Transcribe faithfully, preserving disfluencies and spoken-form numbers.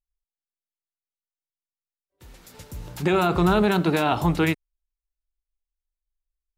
ではこのアメラントが本当に